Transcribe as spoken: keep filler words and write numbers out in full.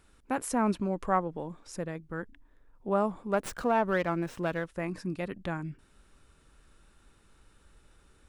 "That sounds more probable," said Egbert. "Well, let's collaborate on this letter of thanks and get it done."